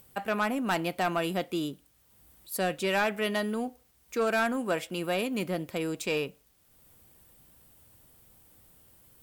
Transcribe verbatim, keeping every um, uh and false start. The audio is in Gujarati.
આ પ્રમાણે માન્યતા મળી હતી. સર જેરાલ્ડ બ્રેનનનું ચોરાણું વર્ષની વયે નિધન થયું છે.